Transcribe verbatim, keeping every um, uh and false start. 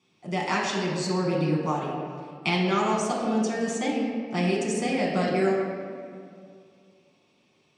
that actually absorb into your body. And not all supplements are the same. I hate to say it, but you're